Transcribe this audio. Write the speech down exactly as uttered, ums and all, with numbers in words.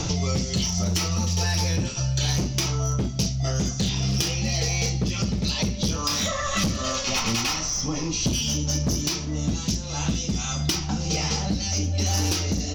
words. I'ma back it up like her. Lay that ass jump like jump. And that's when she tease me like a lollipop. Oh yeah, I like that.